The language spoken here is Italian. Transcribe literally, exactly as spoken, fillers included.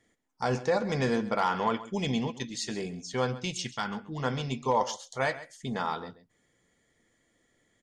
Al termine del brano alcuni minuti di silenzio anticipano una mini ghost track finale.